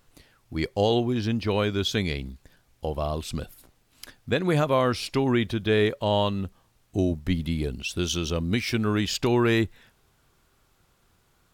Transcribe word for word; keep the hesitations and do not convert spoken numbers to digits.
We always enjoy the singing of Al Smith. Then we have our story today on obedience. This is a missionary story